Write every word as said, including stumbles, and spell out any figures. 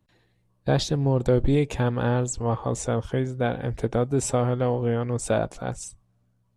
دشت مردابی کم عرض و حاصلخیز در امتداد ساحل اقیانوس اطلس